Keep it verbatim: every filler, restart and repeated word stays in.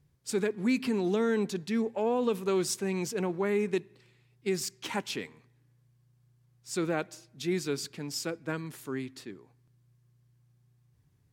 so that we can learn to do all of those things in a way that is catching, so that Jesus can set them free too.